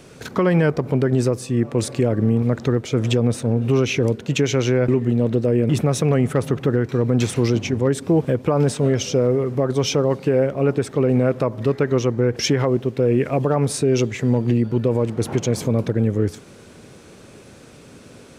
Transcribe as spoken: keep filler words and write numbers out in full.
Kolejny etap modernizacji polskiej armii, na które przewidziane są duże środki. Cieszę się, że Lublin dodaje następną infrastrukturę, która będzie służyć wojsku. Plany są jeszcze bardzo szerokie, ale to jest kolejny etap do tego, żeby przyjechały tutaj Abramsy, żebyśmy mogli budować bezpieczeństwo na terenie województwa.